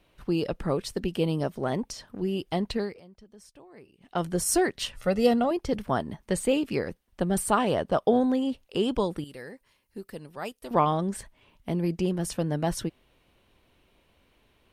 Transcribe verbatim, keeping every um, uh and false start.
we approach the beginning of Lent, we enter into the story of the search for the Anointed One, the Savior, the Messiah, the only able leader who can right the wrongs and redeem us from the mess we